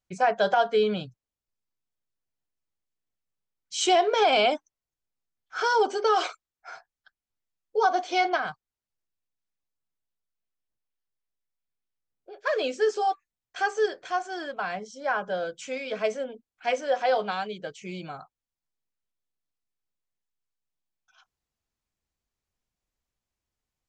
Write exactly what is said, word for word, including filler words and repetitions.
比赛得到第一名，选美。哈，我知道，我的天哪！嗯那你是说他是他是马来西亚的区域，还是还是还有哪里的区域吗？